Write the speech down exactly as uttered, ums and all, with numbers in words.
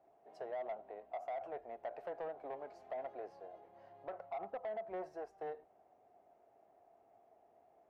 చేయాలంటే ఆ శాటిలైట్ని thirty five thousand kilometres పైన ప్లేస్ చేయాలి. బట్ అంత పైన ప్లేస్ చేస్తే